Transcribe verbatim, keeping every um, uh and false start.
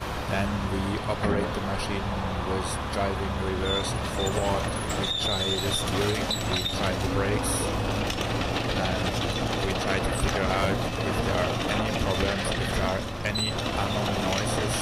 Then we operate the machine with driving reverse and forward. We try the steering, we try the brakes, and we try to figure out if there are any problems, if there are any unknown noises.